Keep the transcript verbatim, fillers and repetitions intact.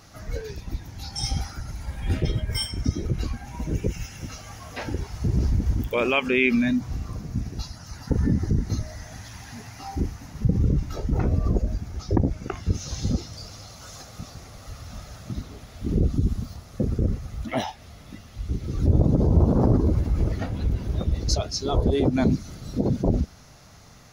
What a lovely evening. Such a lovely evening.